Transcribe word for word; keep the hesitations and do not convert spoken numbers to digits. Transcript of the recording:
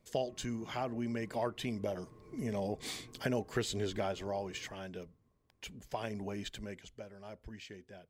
fault to how do we make our team better. You know, I know Chris and his guys are always trying to, to find ways to make us better, and I appreciate that.